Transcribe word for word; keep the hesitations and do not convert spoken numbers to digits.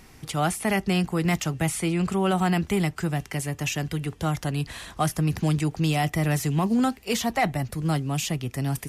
Ha azt szeretnénk, hogy ne csak beszéljünk róla, hanem tényleg következetesen tudjuk tartani azt, amit mondjuk mi eltervezünk magunknak, és hát ebben tud nagyban segíteni azt